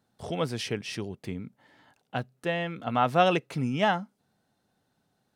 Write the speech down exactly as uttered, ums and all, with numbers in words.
התחום הזה של שירותים, אתם, המעבר לקנייה,